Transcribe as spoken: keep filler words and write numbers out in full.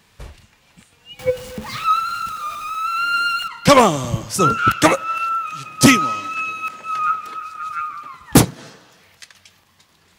Come on, so come on, you demon.